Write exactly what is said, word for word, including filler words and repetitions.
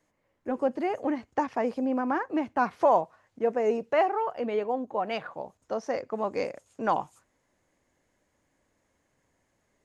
Lo encontré una estafa. Dije, mi mamá me estafó. Yo pedí perro y me llegó un conejo. Entonces, como que no.